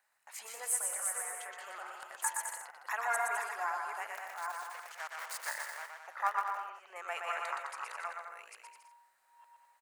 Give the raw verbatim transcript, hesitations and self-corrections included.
A few minutes later, my manager came up and said, I don't want to freak you out, you bet you're proud of the picture of your skirt. I called the police and they might want to talk to you, and I'll wait.